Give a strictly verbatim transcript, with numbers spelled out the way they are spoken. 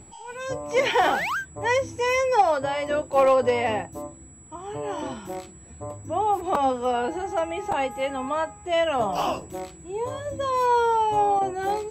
あらちゃん、何してんの台所で。あら、ボーバーがささみ咲いてんの待ってろ。やだー。